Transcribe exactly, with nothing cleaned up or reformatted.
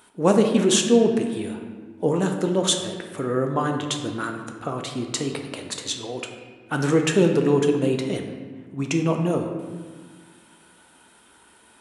Whether he restored the ear or allowed the loss of it for a reminder to the man of the part he had taken against his Lord, and the return the Lord had made him, we do not know.